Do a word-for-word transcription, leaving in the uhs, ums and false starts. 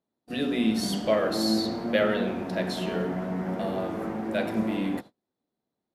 really sparse, barren texture uh, that can be